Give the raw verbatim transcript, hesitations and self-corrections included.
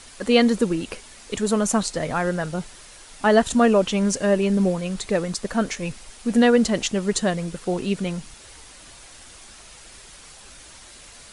At the end of the week, it was on a Saturday, I remember, I left my lodgings early in the morning to go into the country, with no intention of returning before evening.